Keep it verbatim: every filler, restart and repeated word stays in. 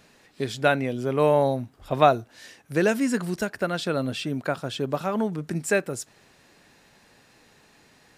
יש דניאל, זה לא חבל. ולהביא זה קבוצה קטנה של אנשים ככה, שבחרנו בפינצטה.